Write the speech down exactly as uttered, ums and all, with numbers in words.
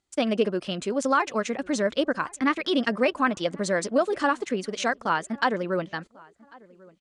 thing the Gigaboo came to was a large orchard of preserved apricots, and after eating a great quantity of the preserves, it willfully cut off the trees with its sharp claws and utterly ruined them.